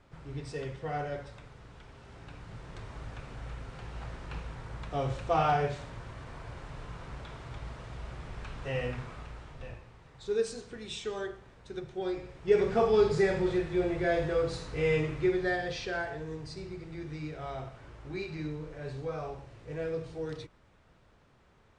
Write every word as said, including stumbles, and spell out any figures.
you could say product of five and n. So this is pretty short, to the point. You have a couple of examples you have to do in your guide notes, and give it that a shot, and then see if you can do the uh, we do as well. And I look forward to